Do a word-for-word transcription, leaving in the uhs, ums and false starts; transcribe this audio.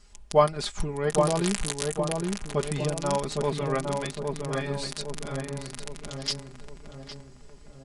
One is full regularly, full regularly. What we hear now is also randomized.